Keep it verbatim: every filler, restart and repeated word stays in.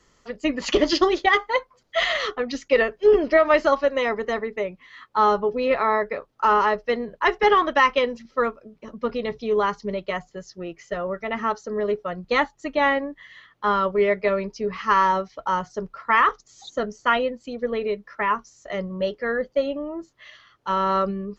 haven't seen the schedule yet. I'm just gonna mm, throw myself in there with everything. Uh, but we are. Uh, I've been. I've been on the back end for booking a few last-minute guests this week. So we're gonna have some really fun guests again. Uh, we are going to have uh, some crafts, some science-y related crafts and maker things. Um,